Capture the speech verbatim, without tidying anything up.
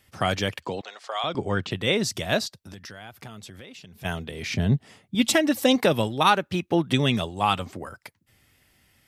Project Golden Frog, or today's guest, the Giraffe Conservation Foundation, you tend to think of a lot of people doing a lot of work.